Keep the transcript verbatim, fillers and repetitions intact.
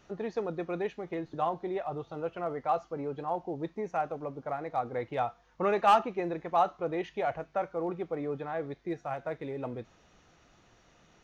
मंत्री से मध्य प्रदेश में खेल सुविधाओं के लिए अधोसंरचना विकास परियोजनाओं को वित्तीय सहायता उपलब्ध कराने का आग्रह किया। उन्होंने कहा कि केंद्र के पास प्रदेश की अठहत्तर करोड़ की परियोजनाएं वित्तीय सहायता के लिए लंबित